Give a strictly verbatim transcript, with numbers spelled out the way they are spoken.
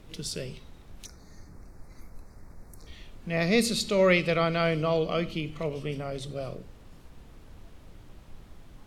to see. Now, here's a story that I know Noel Oakey probably knows well.